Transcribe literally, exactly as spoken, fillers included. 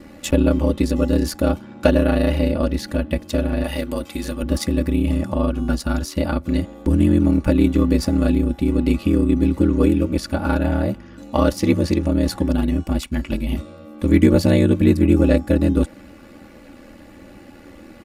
इंशाल्लाह बहुत ही ज़बरदस्त इसका कलर आया है और इसका टेक्सचर आया है, बहुत ही ज़बरदस्त सी लग रही है। और बाज़ार से आपने भुनी हुई मूंगफली जो बेसन वाली होती है वो देखी होगी, बिल्कुल वही लुक इसका आ रहा है और सिर्फ और सिर्फ हमें इसको बनाने में पाँच मिनट लगे हैं। तो वीडियो पसंद आई हो तो प्लीज़ वीडियो को लाइक कर दें दोस्तों।